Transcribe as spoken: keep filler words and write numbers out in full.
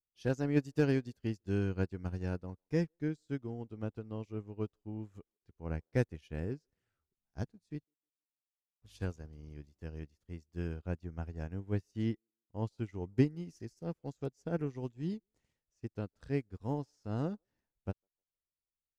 Chers amis auditeurs et auditrices de Radio Maria, dans quelques secondes maintenant, je vous retrouve pour la catéchèse. À tout de suite. Chers amis auditeurs et auditrices de Radio Maria, nous voici en ce jour béni, c'est Saint François de Sales aujourd'hui. C'est un très grand saint.